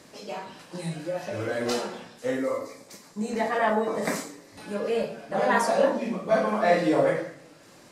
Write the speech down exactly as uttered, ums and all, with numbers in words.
eh loolu. nii de xanaa mooy yow eh dama laa soxla. bàyyi ma ma ay yow rek.